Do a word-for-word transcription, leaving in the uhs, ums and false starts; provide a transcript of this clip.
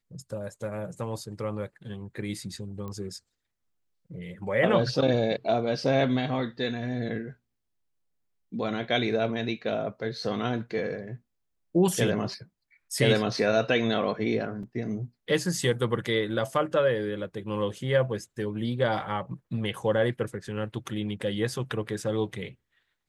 Está, está, estamos entrando en crisis, entonces, eh, A bueno, veces, a veces es mejor tener buena calidad médica personal que, uh, que, sí, demasi- que sí, sí. demasiada tecnología, ¿me entiendes? Eso es cierto, porque la falta de, de la tecnología, pues te obliga a mejorar y perfeccionar tu clínica, y eso creo que es algo que